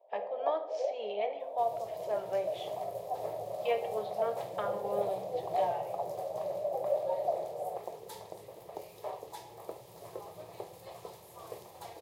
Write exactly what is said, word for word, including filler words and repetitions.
I could not see any hope of salvation, yet was not unwilling to die.